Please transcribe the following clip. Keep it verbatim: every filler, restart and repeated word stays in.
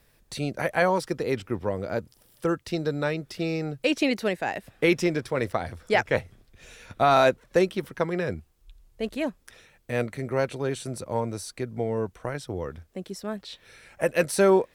Teen, I, I always get the age group wrong. Uh, thirteen to nineteen? eighteen to twenty-five. eighteen to twenty-five. Yeah. Okay. Uh, thank you for coming in. Thank you. And congratulations on the Skidmore Prize Award. Thank you so much. And and so